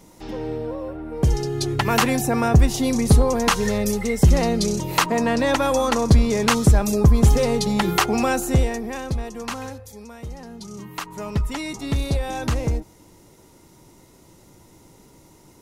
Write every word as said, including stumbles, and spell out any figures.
My dreams and my vision be so heavy and it scare me. And I never wanna be a loser, moving steady. Kumasi and Hamaduma to Miami. From T G I